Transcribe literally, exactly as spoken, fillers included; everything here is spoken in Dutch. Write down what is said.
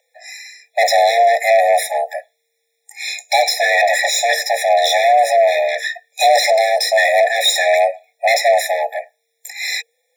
met een nieuwe envelop. Dit waren de geslachten van de zonen van Noach, ingedeeld naar hun afstammen met hun volken.